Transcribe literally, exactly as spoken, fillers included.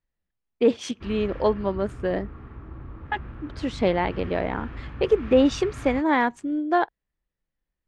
Değişikliğin olmaması. Bak bu tür şeyler geliyor ya. Peki değişim senin hayatında